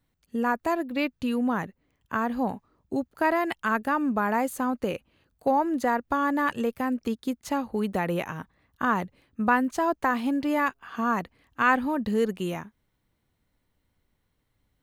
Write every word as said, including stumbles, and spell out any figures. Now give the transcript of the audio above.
ᱞᱟᱛᱟᱨ grade tumour ᱟᱨᱦᱚᱸ ᱩᱯᱠᱟᱹᱨᱟᱱ ᱟᱜᱟᱢ ᱵᱟᱰᱟᱭ ᱥᱟᱣᱛᱮ ᱠᱚᱢ ᱡᱟᱨᱯᱟ ᱟᱱᱟᱜ ᱞᱮᱠᱟᱱ ᱛᱤᱠᱤᱪᱪᱷᱟ ᱦᱩᱭ ᱫᱟᱲᱮᱭᱟᱜᱼᱟ ᱟᱨ ᱵᱟᱧᱪᱟᱣ ᱛᱟᱦᱮᱸᱱ ᱨᱮᱭᱟᱜ ᱦᱟᱨ ᱟᱨᱦᱚᱸ ᱰᱷᱮᱨ ᱜᱮᱭᱟ ᱾